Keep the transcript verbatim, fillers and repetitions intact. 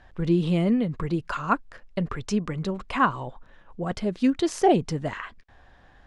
Pretty hen and pretty cock and pretty brindled cow, what have you to say to that?"